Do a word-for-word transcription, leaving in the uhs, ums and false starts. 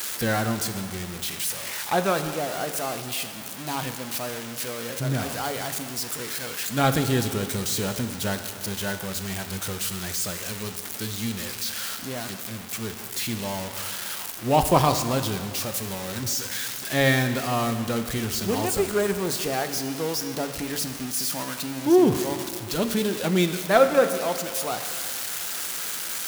there, I don't see them beating the Chiefs though. I thought he got. I thought he should not have been fired in Philly. I, thought, no. I, I think he's a great coach. No, I think he is a great coach too. I think the Jag, the Jaguars may have their coach for the next like with the unit. Yeah. With T-Law, Waffle House legend Trevor Lawrence, and um, Doug Peterson. Wouldn't also. It be great if it was Jags Eagles and Doug Peterson beats his former team? In the Super Bowl? Doug Peterson. I mean, that would be like the ultimate flex.